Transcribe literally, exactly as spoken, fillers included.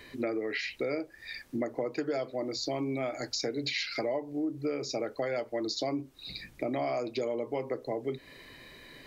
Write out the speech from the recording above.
نداشته. مکاتب افغانستان اکثریتش خراب بود. سرکای افغانستان تنها از جلال آباد به کابل